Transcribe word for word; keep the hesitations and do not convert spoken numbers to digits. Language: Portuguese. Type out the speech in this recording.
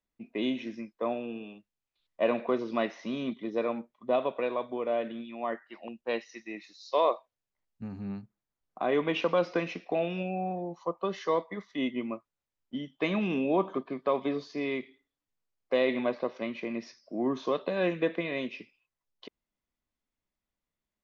pages, então eram coisas mais simples, eram, dava para elaborar ali em um, um P S D só. Uhum. Aí eu mexia bastante com o Photoshop e o Figma. E tem um outro que talvez você pegue mais pra frente aí nesse curso, ou até independente,